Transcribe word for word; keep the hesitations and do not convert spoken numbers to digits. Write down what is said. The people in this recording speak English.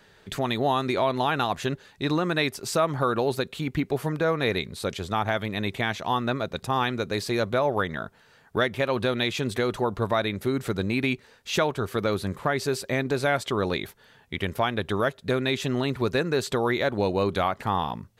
twenty-one, the online option eliminates some hurdles that keep people from donating, such as not having any cash on them at the time that they see a bell ringer. Red Kettle donations go toward providing food for the needy, shelter for those in crisis, and disaster relief. You can find a direct donation link within this story at W O W O dot com.